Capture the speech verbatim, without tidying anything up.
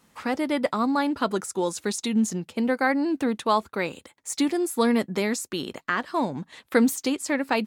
Credited online public schools for students in kindergarten through twelfth grade. Students learn at their speed, at home, from state-certified